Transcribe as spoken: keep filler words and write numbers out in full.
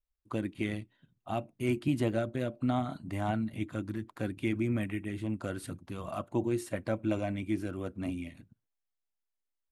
करके आप एक ही जगह पे अपना ध्यान एकाग्रित करके भी मेडिटेशन कर सकते हो। आपको कोई सेटअप लगाने की ज़रूरत नहीं है।